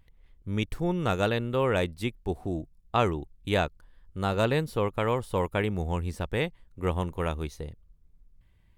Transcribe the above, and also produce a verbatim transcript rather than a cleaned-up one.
মিথুন নাগালেণ্ডৰ ৰাজ্যিক পশু আৰু ইয়াক নাগালেণ্ড চৰকাৰৰ চৰকাৰী মোহৰ হিচাপে গ্ৰহণ কৰা হৈছে।